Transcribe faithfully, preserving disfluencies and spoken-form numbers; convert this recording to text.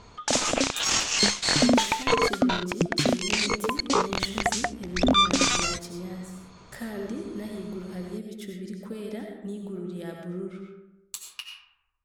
kandi n'ahaiguru hariyo ebicu birikwera n'iguru rya bururu.